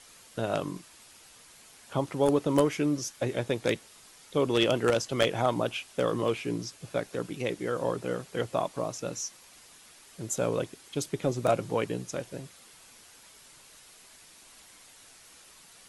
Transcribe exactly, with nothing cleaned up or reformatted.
um, comfortable with emotions, I, I think they totally underestimate how much their emotions affect their behavior or their, their thought process. And so, like, just because of that avoidance, I think.